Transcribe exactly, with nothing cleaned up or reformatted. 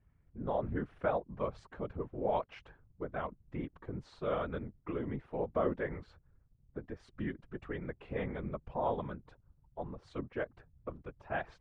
None who felt thus could have watched, without deep concern and gloomy forebodings, the dispute between the king and the Parliament on the subject of the test